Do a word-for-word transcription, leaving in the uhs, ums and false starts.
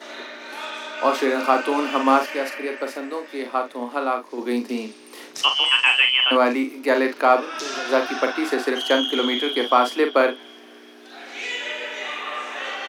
Australian खातून Hamas के अस्करियत पसंदों के हाथों हलाक हो गई थीं। वाली गैलेट काब गजा की पट्टी से सिर्फ चंद किलोमीटर के फासले पर